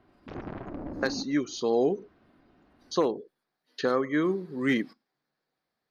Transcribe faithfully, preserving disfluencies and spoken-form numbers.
As you sow, so shall you reap.